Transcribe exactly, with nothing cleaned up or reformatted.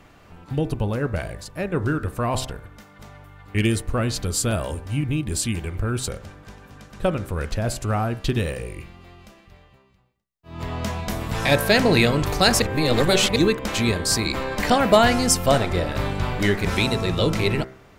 multiple airbags, and a rear defroster. It is priced to sell. You need to see it in person. Come in for a test drive today. At family-owned Classic Mia LaRoche Buick G M C, car buying is fun again. We are conveniently located